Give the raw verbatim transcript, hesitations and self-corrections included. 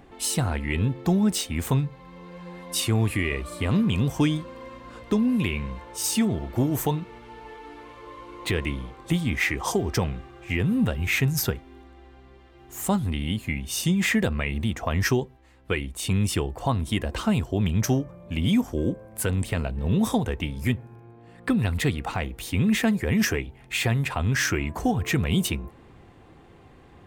夏云多奇峰，秋月阳明辉，冬岭秀孤峰。这里历史厚重，人文深邃。范蠡与西施的美丽传说，为清秀旷逸的太湖明珠鹂湖增添了浓厚的底蕴，更让这一派平山远水、山长水阔之美景